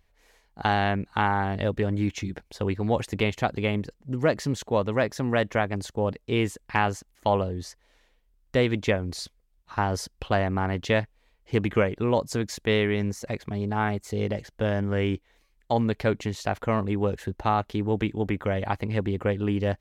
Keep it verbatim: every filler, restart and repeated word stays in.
Um, and it'll be on YouTube, so we can watch the games, track the games. The Wrexham squad, the Wrexham Red Dragon squad is as follows. David Jones as player manager. He'll be great. Lots of experience, ex-Man United, ex-Burnley, on the coaching staff, currently works with Parky, will be will be great. I think he'll be a great leader